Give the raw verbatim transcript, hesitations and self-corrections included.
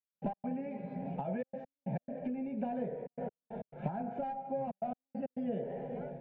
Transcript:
Family aware health clinic डाले, खान साहब को हटाना चाहिए।